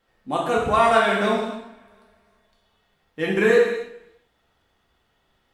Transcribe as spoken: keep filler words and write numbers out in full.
மக்கள் போராட வேண்டும் என்று